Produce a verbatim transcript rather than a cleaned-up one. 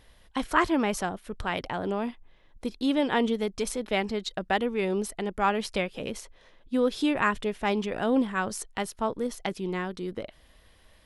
"I flatter myself," replied Elinor, "that even under the disadvantage of better rooms and a broader staircase, you will hereafter find your own house as faultless as you now do this."